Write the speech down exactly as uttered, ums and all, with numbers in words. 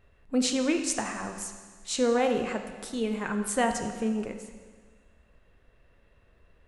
When she reached the house, she already had the key in her uncertain fingers.